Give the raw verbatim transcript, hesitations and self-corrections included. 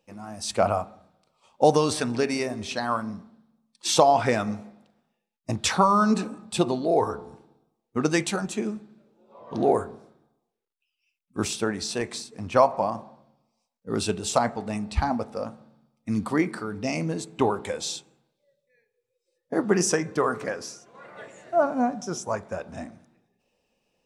Ananias got up. All those in Lydia and Sharon saw him and turned to the Lord. Who did they turn to? The Lord. Verse thirty-six, in Joppa, there was a disciple named Tabitha. In Greek, her name is Dorcas. Everybody say Dorcas. Dorcas. Oh, I just like that name.